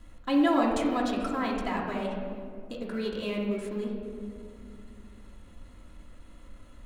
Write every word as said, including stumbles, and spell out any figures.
I know I'm too much inclined that way, agreed Anne ruefully.